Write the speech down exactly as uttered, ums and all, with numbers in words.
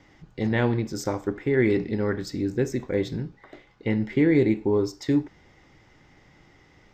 And now we need to solve for period in order to use this equation. And period equals two